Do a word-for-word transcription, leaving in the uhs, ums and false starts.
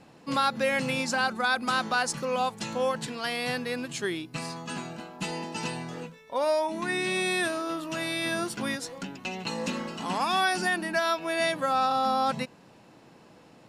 My bare knees, I'd ride my bicycle off the porch and land in the trees. Oh, wheels, wheels, wheels, always ended up with a raw